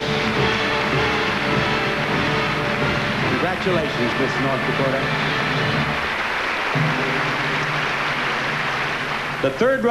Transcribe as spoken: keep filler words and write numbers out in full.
Congratulations, Miss North Dakota. The third